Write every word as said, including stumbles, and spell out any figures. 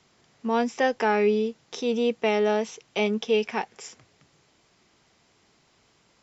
Monster Curry Kiddy Palace and K Cuts